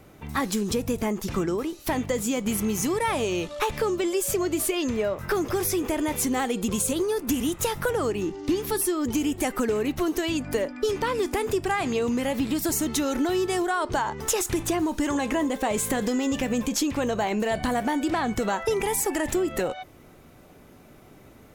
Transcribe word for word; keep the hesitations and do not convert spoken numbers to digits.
Aggiungete tanti colori, fantasia a dismisura e ecco un bellissimo disegno! Concorso internazionale di disegno Diritti a Colori. Info su diritti a colori punto it. In palio tanti premi e un meraviglioso soggiorno in Europa. Ti aspettiamo per una grande festa domenica venticinque novembre al Palaban di Mantova. Ingresso gratuito.